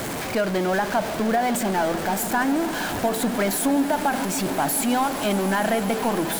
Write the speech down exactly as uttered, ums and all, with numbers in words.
que ordenó la captura del senador Castaño por su presunta participación en una red de corrupción